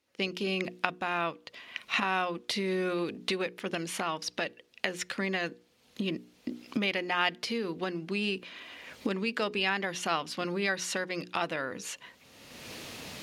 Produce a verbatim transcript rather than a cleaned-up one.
thinking about how to do it for themselves. But as Karina you made a nod to, when we when we go beyond ourselves, when we are serving others,